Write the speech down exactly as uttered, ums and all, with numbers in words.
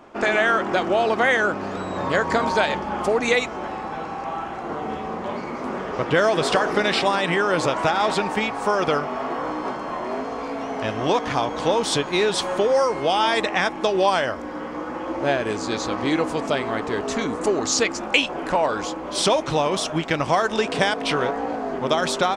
That air, that wall of air. Here comes that forty-eight. But Darrell, the start-finish line here is a thousand feet further. And look how close it is, four wide at the wire. That is just a beautiful thing right there. Two, four, six, eight cars. So close, we can hardly capture it with our stop.